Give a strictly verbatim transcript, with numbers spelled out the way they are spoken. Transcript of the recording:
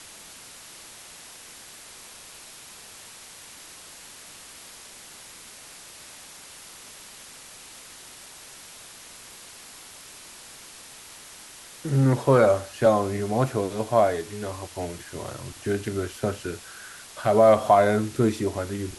嗯，会啊，像羽毛球的话，也经常和朋友去玩。我觉得这个算是海外华人最喜欢的运动。